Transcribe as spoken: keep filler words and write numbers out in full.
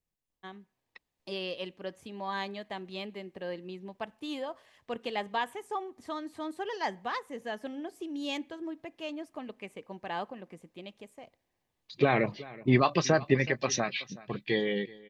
eh, el próximo año también dentro del mismo partido, porque las bases son, son, son solo las bases, o sea, son unos cimientos muy pequeños con lo que se, comparado con lo que se tiene que hacer. Claro, y va a pasar, tiene que pasar, porque